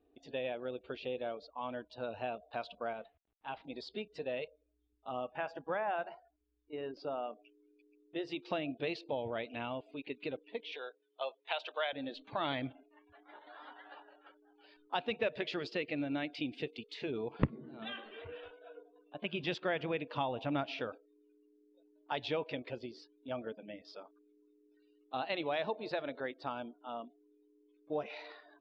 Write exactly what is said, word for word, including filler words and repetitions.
today. I really appreciate it. I was honored to have Pastor Brad ask me to speak today. Uh, Pastor Brad is uh, busy playing baseball right now. If we could get a picture of Pastor Brad in his prime. I think that picture was taken in nineteen fifty-two. Uh, I think he just graduated college. I'm not sure. I joke him because he's younger than me. So uh, anyway, I hope he's having a great time. Um, boy,